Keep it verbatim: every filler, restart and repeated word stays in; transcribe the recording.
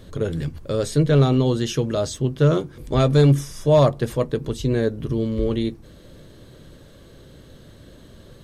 credem. Suntem la nouăzeci și opt la sută, mai avem foarte, foarte puține drumuri